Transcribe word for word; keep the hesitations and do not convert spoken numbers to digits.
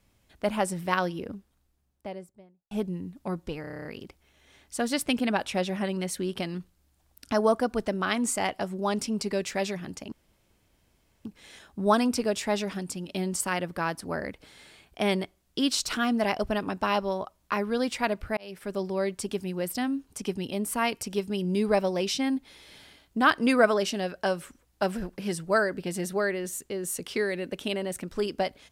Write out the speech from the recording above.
that has value that has been hidden or buried. So I was just thinking about treasure hunting this week, and I woke up with the mindset of wanting to go treasure hunting, wanting to go treasure hunting inside of God's word. And each time that I open up my Bible, I really try to pray for the Lord to give me wisdom, to give me insight, to give me new revelation, not new revelation of, of, of his word, because his word is, is secure and the canon is complete, but